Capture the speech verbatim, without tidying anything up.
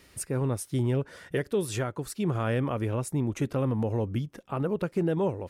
nastínil, jak to s Žákovským hájem a Věhlasným učitelem mohlo být, anebo taky nemohlo.